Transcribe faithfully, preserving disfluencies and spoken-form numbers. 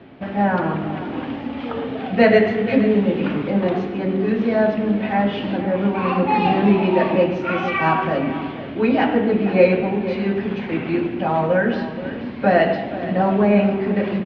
Now, that it's the community, and it's the enthusiasm and passion of everyone in the community that makes this happen. We happen to be able to contribute dollars, but no way could it be